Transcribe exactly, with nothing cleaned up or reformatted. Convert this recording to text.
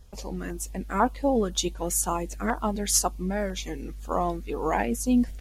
Settlements and archaeological sites are under submersion from the rising